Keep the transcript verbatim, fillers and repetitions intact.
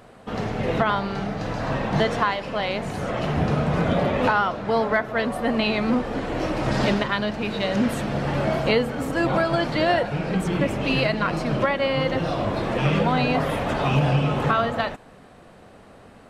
from the Thai place. Uh, we'll reference the name in the annotations. Is super legit. It's crispy and not too breaded, moist. How is that?